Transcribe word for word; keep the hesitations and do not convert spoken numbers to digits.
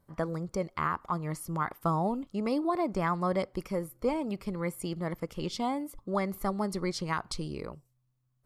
the LinkedIn app on your smartphone, you may want to download it because then you can receive notifications when someone's reaching out to you.